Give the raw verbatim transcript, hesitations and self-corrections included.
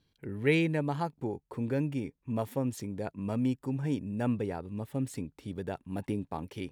ꯔꯦꯅ ꯃꯍꯥꯛꯄꯨ ꯈꯨꯡꯒꯪꯒꯤ ꯃꯐꯝꯁꯤꯡꯗ ꯃꯃꯤ ꯀꯨꯝꯍꯩ ꯅꯝꯕ ꯌꯥꯕ ꯃꯐꯝꯁꯤꯡ ꯊꯤꯕꯗ ꯃꯇꯦꯡ ꯄꯥꯡꯈꯤ꯫